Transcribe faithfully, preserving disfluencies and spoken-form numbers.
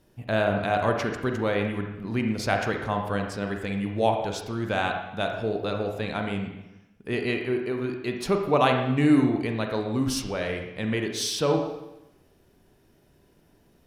um, at our church, Bridgeway, and you were leading the Saturate conference and everything, and you walked us through that that whole that whole thing. I mean, it it it, it, it took what I knew in like a loose way and made it so